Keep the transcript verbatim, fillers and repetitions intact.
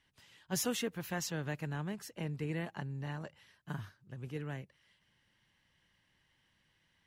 Associate Professor of Economics and Data Analysis. Uh, let me get it right.